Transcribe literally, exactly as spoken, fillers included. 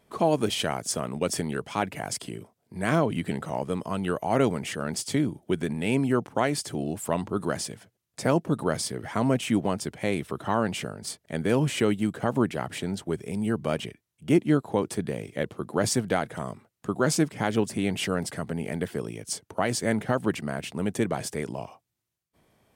Call the shots on what's in your podcast queue. Now you can call them on your auto insurance too with the Name Your Price tool from Progressive. Tell Progressive how much you want to pay for car insurance, and they'll show you coverage options within your budget. Get your quote today at Progressive dot com. Progressive Casualty Insurance Company and Affiliates. Price and coverage match limited by state law.